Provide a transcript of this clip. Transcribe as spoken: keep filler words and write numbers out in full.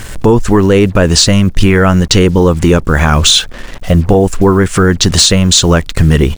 Both were laid by the same peer on the table of the upper house, and both were referred to the same select committee.